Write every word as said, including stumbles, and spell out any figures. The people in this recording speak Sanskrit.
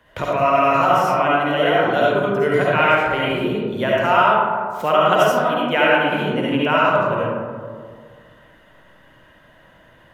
ठपालाः सामान्यतया लघुदृढकाष्ठैः यथा फरभस्म इत्यादिभिः निर्मिताः भवन्ति।